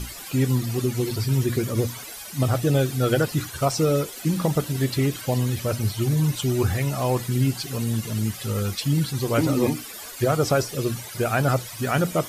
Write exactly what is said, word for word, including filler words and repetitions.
geben, wo, wo sich das hinentwickelt. Also man hat ja eine, eine relativ krasse Inkompatibilität von, ich weiß nicht, Zoom zu Hangout, Meet und, und äh, Teams und so weiter. Mhm. Also ja, das heißt, also der eine hat die eine Plattform,